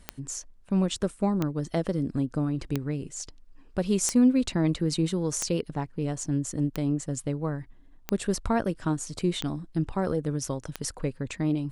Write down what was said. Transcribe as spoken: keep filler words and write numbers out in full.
from which the former was evidently going to be raised. But he soon returned to his usual state of acquiescence in things as they were, which was partly constitutional and partly the result of his Quaker training.